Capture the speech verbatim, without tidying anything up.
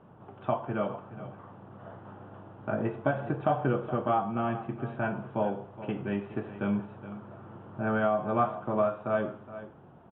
top it up. Uh, it's best to top it up to about ninety percent full, keep these systems. There we are, the last colour. So